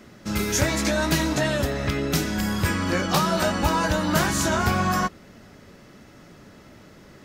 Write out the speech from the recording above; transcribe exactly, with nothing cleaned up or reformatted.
Trains coming down, they're all a part of my song.